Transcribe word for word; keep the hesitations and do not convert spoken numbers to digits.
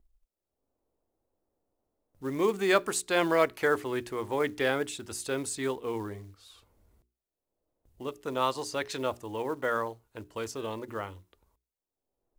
Remove the upper stem rod carefully to avoid damage to the stem seal O-rings. Lift the nozzle section off the lower barrel and place it on the ground.